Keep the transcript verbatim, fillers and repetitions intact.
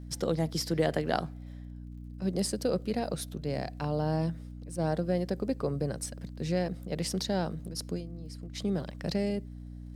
to o nějaký studie a tak dál? Hodně se to opírá o studie, ale zároveň je to jakoby kombinace, protože já když jsem třeba ve spojení s funkčními lékaři,